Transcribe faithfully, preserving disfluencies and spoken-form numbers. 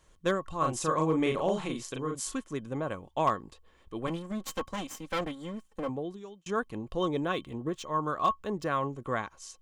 Thereupon Sir Owen made all haste and rode swiftly to the meadow, armed. But when he reached the place, he found a youth in a mouldy old jerkin pulling a knight in rich armour up and down the grass.